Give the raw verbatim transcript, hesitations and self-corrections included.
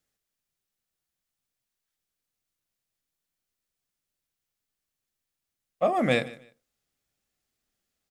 Ah ouais, mais